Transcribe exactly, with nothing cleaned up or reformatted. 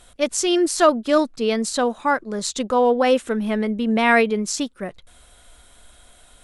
It seemed so guilty and so heartless to go away from him and be married in secret.